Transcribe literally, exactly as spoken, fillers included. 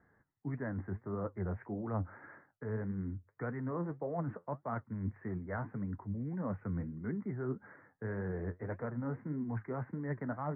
uddannelsessteder eller skoler. Øhm, gør det noget ved borgernes opbakning til jer som en kommune og som en myndighed? Øh, eller gør det noget sådan, måske også sådan mere generelt